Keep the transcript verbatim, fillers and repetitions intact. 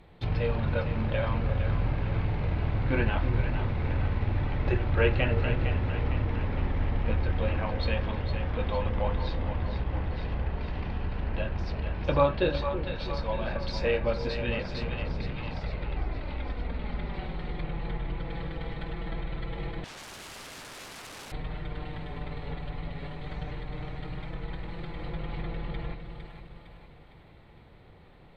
Tail went up and down, down. Good enough, good enough, good enough. Didn't break anything, anything, anything. Got the plane home safe, home safe. Got all the parts. That's about this. About this. That's all I have to say about this video.